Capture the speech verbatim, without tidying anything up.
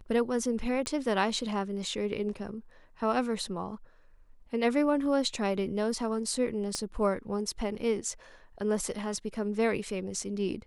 but it was imperative that I should have an assured income, however small, and everyone who has tried it knows how uncertain a support one's pen is, unless it has become very famous indeed.